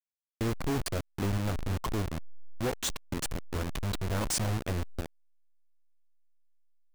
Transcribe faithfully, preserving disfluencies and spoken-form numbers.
The reporter, leaning up in the corner, watched these preparations without saying anything.